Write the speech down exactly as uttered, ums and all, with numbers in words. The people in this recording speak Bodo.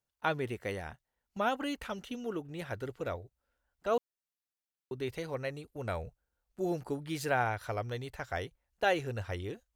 आमेरिकाया माब्रै थामथि मुलुगनि हादोरफोराव गावनि दैथायहरनायनि उनाव बुहुमखौ गिज्रा खालामनायनि थाखाय दाय होनो हायो?